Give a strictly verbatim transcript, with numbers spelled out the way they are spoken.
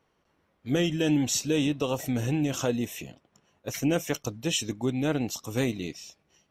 Ma yella nemmeslay-d ɣef Mhenni Xalifi, ad t-naf iqeddec deg unnar n teqbaylit.